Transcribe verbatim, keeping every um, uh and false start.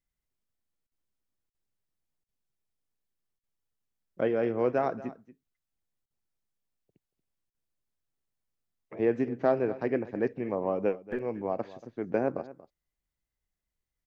ايوه ايوه، هو ده دي. هي دي فعلا الحاجه اللي خلتني ما دايما ما بعرفش اسافر دهب.